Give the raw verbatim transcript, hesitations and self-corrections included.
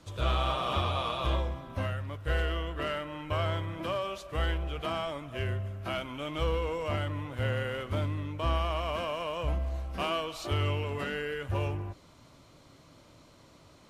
Down, I'm a pilgrim and a stranger down here, and I know I'm heaven bound. I'll sail away home.